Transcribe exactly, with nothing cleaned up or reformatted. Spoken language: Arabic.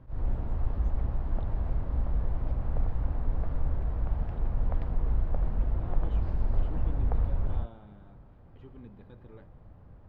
لا بشوف بشوف ان الدكاترة بشوف ان الدكاترة لا